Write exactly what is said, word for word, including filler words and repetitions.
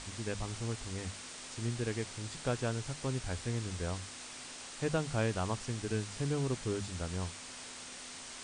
이내 방송을 통해 주민들에게 공지까지 하는 사건이 발생했는데요. 해당 가해 남학생들은 세 명으로 보여진다며